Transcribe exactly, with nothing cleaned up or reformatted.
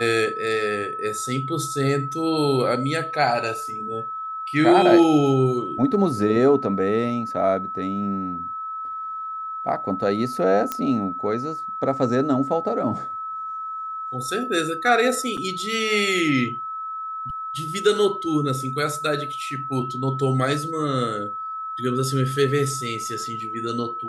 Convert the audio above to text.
é, é, é cem por cento a minha cara, assim, né? Que Cara, o. muito museu também, sabe? Tem. Ah, quanto a isso, é assim, coisas para fazer não faltarão. Com certeza. Cara, e assim, e de, de vida noturna, assim, qual é a cidade que, tipo, tu notou mais uma, digamos assim, uma efervescência, assim, de vida noturna?